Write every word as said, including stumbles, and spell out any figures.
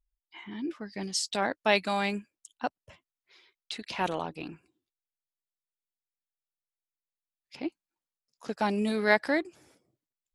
And we're going to start by going up to cataloging. Okay, click on New Record.